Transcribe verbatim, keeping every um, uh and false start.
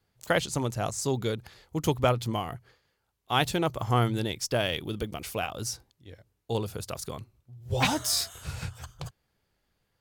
Crash at someone's house. It's all good. We'll talk about it tomorrow. I turn up at home the next day with a big bunch of flowers. Yeah. All of her stuff's gone. What?